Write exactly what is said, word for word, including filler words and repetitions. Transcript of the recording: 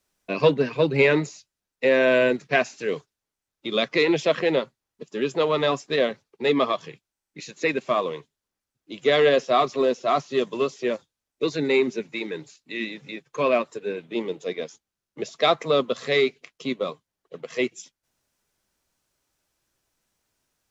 uh, hold hold hands and pass through. Ileka in a shachina. If there is no one else there, neimahachi. You should say the following: Igeres, Azles, Asya, Belusia. Those are names of demons. You, you, you call out to the demons, I guess. Miskatla b'chei kibel or b'cheitz.